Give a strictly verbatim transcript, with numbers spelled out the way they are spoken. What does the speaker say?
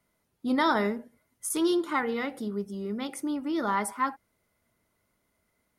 You know, singing karaoke with you makes me realize how